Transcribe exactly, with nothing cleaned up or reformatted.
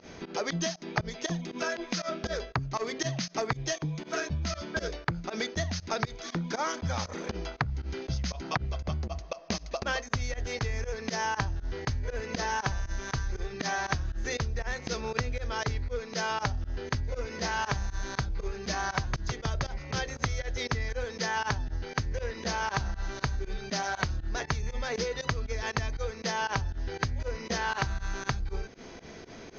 Are we there? Are we there? Are we there? Are we there? Are we there? Are we there? Conquering. Madisia dine runda, runda, runda. Sing dance so muringe mai punda, punda, punda. Chibaba madisia dine runda, runda, runda. Madizu my head kunge anaconda, kunda.